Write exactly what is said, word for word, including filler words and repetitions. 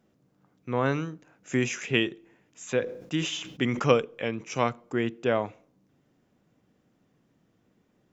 Nonya Fish Head Saltish Beancurd and Char Kway Teow